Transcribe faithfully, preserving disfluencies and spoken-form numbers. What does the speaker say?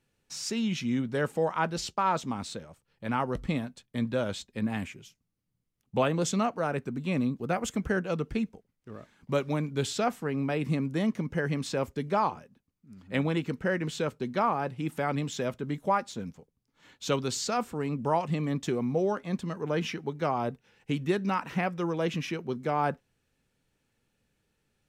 sees you, therefore I despise myself, and I repent in dust and ashes. Blameless and upright at the beginning, well, that was compared to other people. You're right. But when the suffering made him then compare himself to God, mm-hmm. and when he compared himself to God, he found himself to be quite sinful. So the suffering brought him into a more intimate relationship with God. He did not have the relationship with God